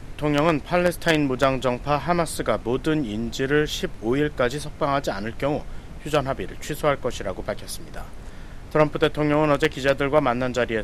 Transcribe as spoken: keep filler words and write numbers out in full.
대통령은 팔레스타인 무장정파 하마스가 모든 인질을 십오 일까지 석방하지 않을 경우 휴전 합의를 취소할 것이라고 밝혔습니다. 트럼프 대통령은 어제 기자들과 만난 자리에